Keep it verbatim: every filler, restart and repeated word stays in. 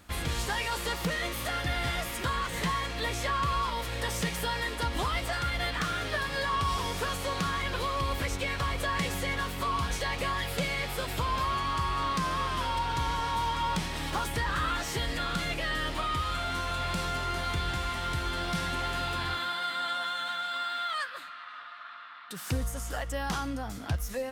Steig aus der Finsternis, mach endlich auf. Das Schicksal nimmt ab heute einen anderen Lauf. Hörst du meinen Ruf? Ich geh weiter, ich seh nach vorn, stärker als je zuvor. Aus der Asche neu geboren. Du fühlst das Leid der anderen, als wäre